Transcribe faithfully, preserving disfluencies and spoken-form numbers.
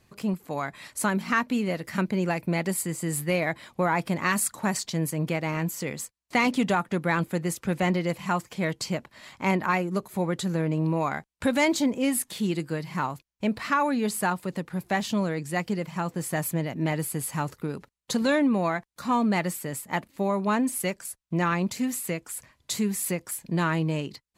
looking for. So I'm happy that a company like Medisys is there where I can ask questions and get answers. Thank you, Doctor Brown, for this preventative healthcare tip, and I look forward to learning more. Prevention is key to good health. Empower yourself with a professional or executive health assessment at Medisys Health Group. To learn more, call Medisys at four one six, nine two six, two six nine eight.